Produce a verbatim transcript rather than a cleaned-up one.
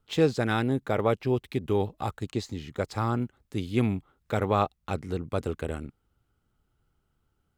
چھےٚ زنانہٕ کروا چوتھ کہِ دۄہ اکھ أکِس نِش گژھان تہٕ یِم کروا ادلہٕ بدل کران۔